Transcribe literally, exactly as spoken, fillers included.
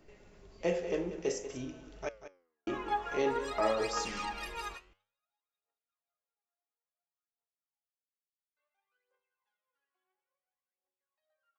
F M S P, N R C.